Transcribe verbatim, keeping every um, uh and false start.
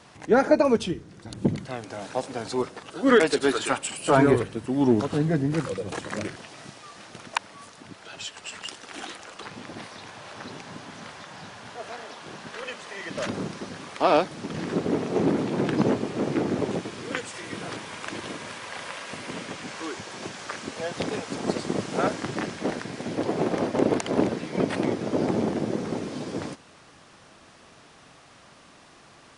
Яах гээд байгаа юм чи? Тайм тайм. Хоолн тайм зүгээр. Зүгээр байж байж зүгээр. Зүгээр үү. Одоо ингээд ингээд. Аа.